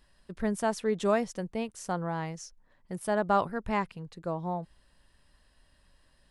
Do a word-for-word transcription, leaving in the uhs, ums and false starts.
The princess rejoiced and thanked Sunrise, and set about her packing to go home.